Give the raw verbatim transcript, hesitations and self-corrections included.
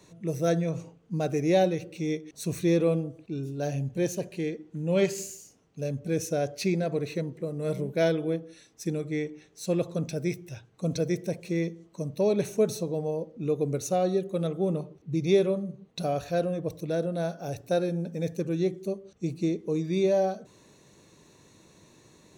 los daños materiales que sufrieron las empresas, que no es la empresa china, por ejemplo, no es Rucalwe, sino que son los contratistas. Contratistas que con todo el esfuerzo, como lo conversaba ayer con algunos, vinieron, trabajaron y postularon a, a estar en, en este proyecto y que hoy día